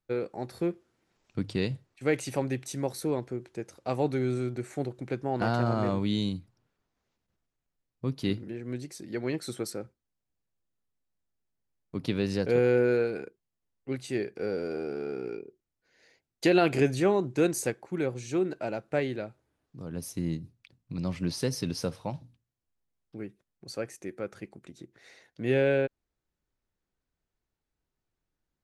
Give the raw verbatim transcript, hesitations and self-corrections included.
euh, entre eux. Ok. Tu vois, et qu'ils forment des petits morceaux un peu, peut-être, avant de, de fondre complètement en un Ah caramel. oui. Ok. Mais je me dis qu'il y a moyen que ce soit ça. Ok, vas-y à toi. Euh, ok. euh, Quel ingrédient donne sa couleur jaune à la paella? Bon, là, c'est. Maintenant, je le sais, c'est le safran. Oui, bon, c'est vrai que c'était pas très compliqué. Mais euh,